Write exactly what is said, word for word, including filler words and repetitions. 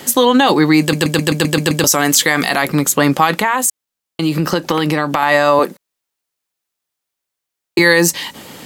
This little note, we read the, the, the, the, the, the, the post on Instagram at I Can Explain Podcast, and you can click the link in our bio. Here's